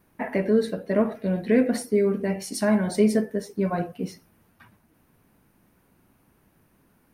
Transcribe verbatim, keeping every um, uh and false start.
äkke tõusvate rohtunud rööbaste juurde, siis Aino seisatas ja vaikis.